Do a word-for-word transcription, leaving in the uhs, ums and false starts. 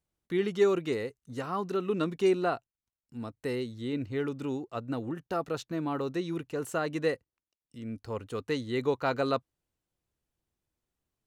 ಪೀಳಿಗೆಯೋರ್ಗೆ ಯಾವ್ದ್ರಲ್ಲೂ ನಂಬ್ಕೆ ಇಲ್ಲ ಮತ್ತೆ ಏನ್ ಹೇಳುದ್ರೂ ಅದ್ನ ಉಲ್ಟಾ ಪ್ರಶ್ನೆ ಮಾಡೋದೇ ಇವ್ರ್ ಕೆಲ್ಸ ಆಗಿದೆ, ಇಂಥೋರ್ ಜೊತೆ ಏಗೋಕ್ಕಾಗಲ್ಲ.